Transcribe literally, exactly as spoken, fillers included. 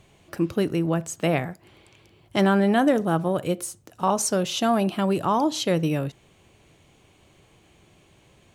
completely what's there. And on another level, it's also showing how we all share the ocean.